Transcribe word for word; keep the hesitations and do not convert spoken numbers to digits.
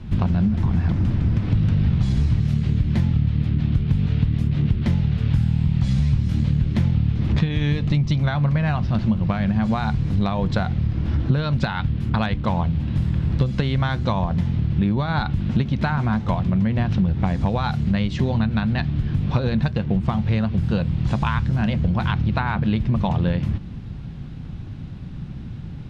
ตอนนั้นก่อนนะครับคือจริงๆแล้วมันไม่แน่นอนเสมอไปนะครับว่าเราจะเริ่มจากอะไรก่อนดนตรีมาก่อนหรือว่าลิกีตาร์มาก่อนมันไม่แน่เสมอไปเพราะว่าในช่วงนั้นๆเนี่ยเผอิญถ้าเกิดผมฟังเพลงแล้วผมเกิดสปาร์คขึ้นมาเนี่ยผมก็อัดกีตาร์เป็นลิกขึ้นมาก่อนเลย